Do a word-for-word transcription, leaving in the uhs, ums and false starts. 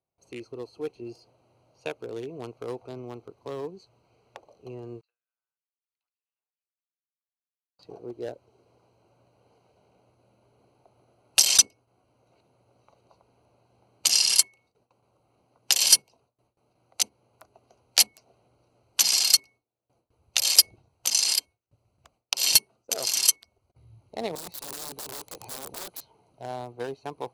these little switches separately, one for open, one for close, and see what we get. So, anyway, so we're going to look at how it works. Uh, very simple.